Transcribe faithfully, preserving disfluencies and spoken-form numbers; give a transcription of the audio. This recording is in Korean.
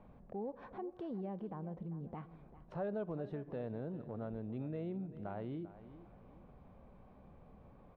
듣고 함께 이야기 나눠드립니다. 사연을 보내실 때는 원하는 닉네임, 나이,